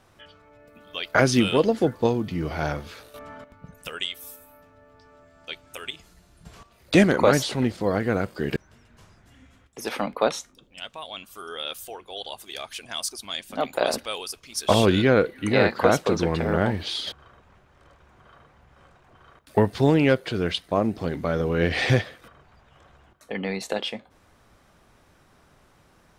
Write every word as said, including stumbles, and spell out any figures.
Like Azzy, the... what level bow do you have? Thirty. Like thirty. Damn it, Quest. Mine's twenty-four. I gotta upgrade it. Is it from Quest? Yeah, I bought one for uh, four gold off of the auction house because my fucking Quest bow was a piece of oh, shit. Oh, you got you got yeah, a crafted one, nice. We're pulling up to their spawn point, by the way. Their new statue.